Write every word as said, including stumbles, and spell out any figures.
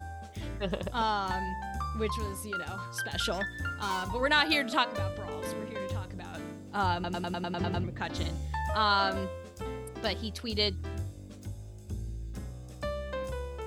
um, which was, you know, special. Uh, but we're not here to talk about brawls. We're here to talk about um, McCutcheon. Um, but he tweeted